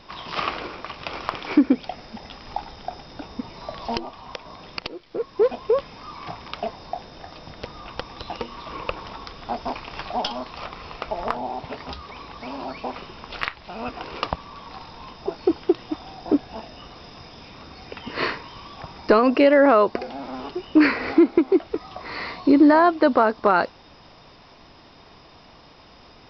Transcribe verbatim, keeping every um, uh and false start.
Don't get her, Hope. You love the buck buck.